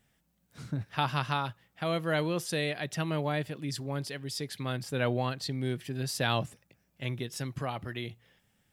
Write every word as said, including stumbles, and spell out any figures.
Ha ha ha. However, I will say I tell my wife at least once every six months that I want to move to the South and get some property.